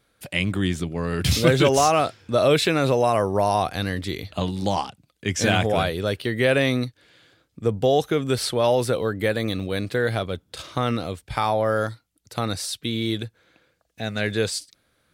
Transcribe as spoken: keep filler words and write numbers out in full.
if angry is the word. There's a lot of, the ocean has a lot of raw energy. A lot. Exactly. In Hawaii. Like you're getting, the bulk of the swells that we're getting in winter have a ton of power, a ton of speed, and they're just,